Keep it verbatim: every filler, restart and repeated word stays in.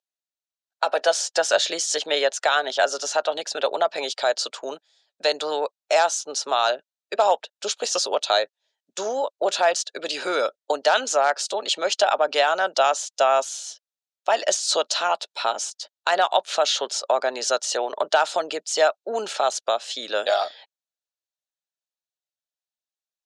Aber das, das erschließt sich mir jetzt gar nicht. Also das hat doch nichts mit der Unabhängigkeit zu tun. Wenn du erstens mal, überhaupt, du sprichst das Urteil. Du urteilst über die Höhe. Und dann sagst du, und ich möchte aber gerne, dass das, weil es zur Tat passt, eine Opferschutzorganisation, und davon gibt es ja unfassbar viele. Ja.